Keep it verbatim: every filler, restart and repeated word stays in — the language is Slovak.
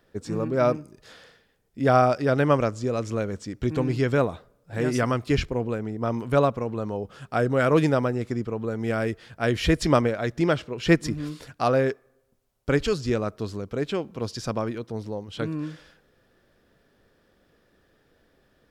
veci, lebo ja, ja, ja nemám rád zdieľať zlé veci, pritom mm. ich je veľa. Hej, ja mám tiež problémy, mám veľa problémov, aj moja rodina má niekedy problémy, aj, aj všetci máme, aj ty máš problémy, všetci, mm-hmm. ale prečo zdieľať to zle, prečo proste sa baviť o tom zlom, však mm.